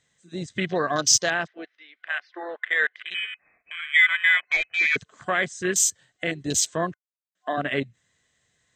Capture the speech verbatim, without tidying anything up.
These people are on staff with the pastoral care team with crisis and dysfunction on a